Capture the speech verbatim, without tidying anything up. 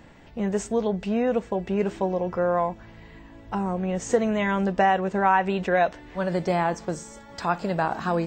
You know, this little beautiful, beautiful little girl, um, you know, sitting there on the bed with her I V drip. One of the dads was talking about how he